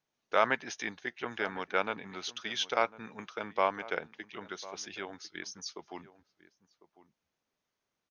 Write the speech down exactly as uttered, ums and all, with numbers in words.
Damit ist die Entwicklung der modernen Industriestaaten untrennbar mit der Entwicklung des Versicherungswesens verbunden.